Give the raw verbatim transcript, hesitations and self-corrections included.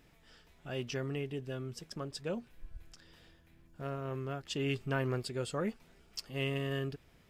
I germinated them six months ago. Um, actually, nine months ago, sorry. And